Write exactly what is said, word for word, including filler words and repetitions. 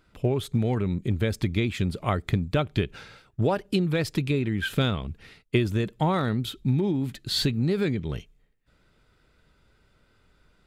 post-mortem investigations are conducted. What investigators found is that arms moved significantly.